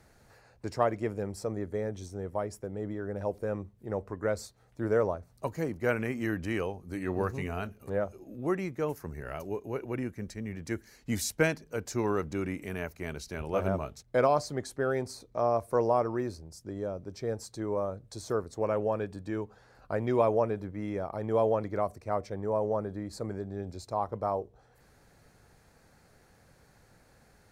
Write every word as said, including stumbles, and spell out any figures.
to try to give them some of the advantages and the advice that maybe are going to help them, you know, progress through their life. Okay, you've got an eight-year deal that you're working mm-hmm. on. Yeah. Where do you go from here? What, what, what do you continue to do? You've spent a tour of duty in Afghanistan, eleven months. An awesome experience uh, for a lot of reasons. The uh, the chance to uh, to serve. It's what I wanted to do. I knew I wanted to be. Uh, I knew I wanted to get off the couch. I knew I wanted to be somebody that didn't just talk about